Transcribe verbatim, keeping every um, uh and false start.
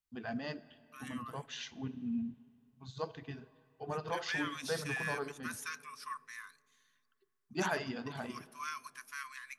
بالامان، وما ايوه ايوه. نضربش ون... بالظبط كده، وما نضربش والتربيه مش ودايما نكون قريبين مش منه. بس اكل وشرب يعني، دي حقيقه، دي برضه حقيقه. احتواء وتفاهم يعني.